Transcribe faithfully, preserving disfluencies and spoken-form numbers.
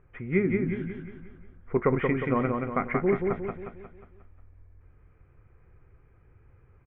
to use for Drum Machine Designer Factory Voice Packs.